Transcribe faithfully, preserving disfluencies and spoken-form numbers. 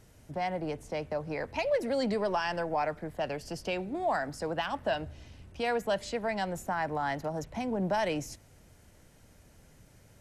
Vanity at stake, though, here. Penguins really do rely on their waterproof feathers to stay warm, so without them, Pierre was left shivering on the sidelines while his penguin buddies